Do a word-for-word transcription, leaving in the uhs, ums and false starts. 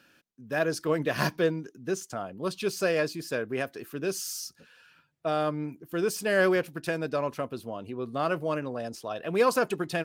that is going to happen this time. Let's just say, as you said, we have to, for this, um, for this scenario, we have to pretend that Donald Trump has won. He will not have won in a landslide. And we also have to pretend